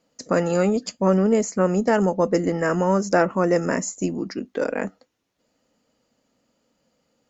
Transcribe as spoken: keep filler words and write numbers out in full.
اسپانیا یک قانون اسلامی در مقابل نماز در حال مستی وجود دارد.